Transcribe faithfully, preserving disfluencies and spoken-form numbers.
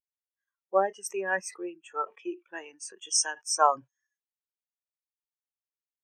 Why does the ice cream truck keep playing such a sad song?